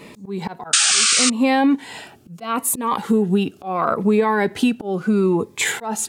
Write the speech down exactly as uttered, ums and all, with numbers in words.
we have our hope in him. That's not who we are. We are a people who trust